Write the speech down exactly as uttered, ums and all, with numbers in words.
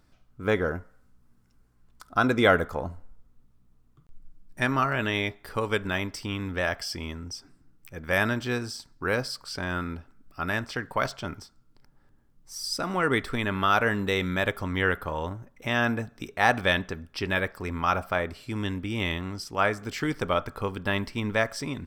Vigor. Onto the article. mRNA COVID nineteen vaccines. Advantages, risks, and unanswered questions. Somewhere between a modern-day medical miracle and the advent of genetically modified human beings lies the truth about the COVID nineteen vaccine.